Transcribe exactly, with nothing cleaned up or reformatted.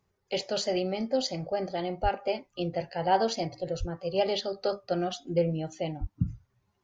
Estos sedimentos se encuentran en parte intercalados entre los materiales autóctonos del Mioceno.